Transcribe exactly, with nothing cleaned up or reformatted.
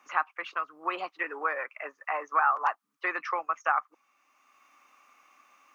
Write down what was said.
as health professionals, we have to do the work as as well, like do the trauma stuff.